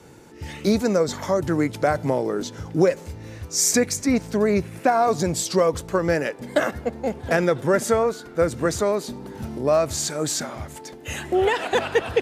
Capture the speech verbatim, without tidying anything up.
Even those hard-to-reach back molars with sixty-three thousand strokes per minute. And the bristles, those bristles, love so soft. No.